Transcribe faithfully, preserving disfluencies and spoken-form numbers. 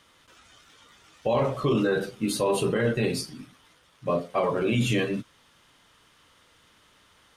Pork cutlet is also very tasty, but our religion